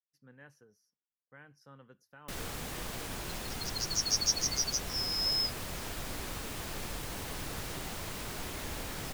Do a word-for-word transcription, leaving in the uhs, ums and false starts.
Meneses, grandson of its founder.